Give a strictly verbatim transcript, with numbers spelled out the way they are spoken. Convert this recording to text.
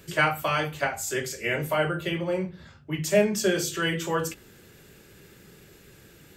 cat five, cat six, and fiber cabling, we tend to stray towards